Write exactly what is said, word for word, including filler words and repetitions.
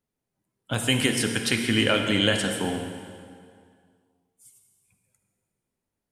I think it's a particularly ugly letter form.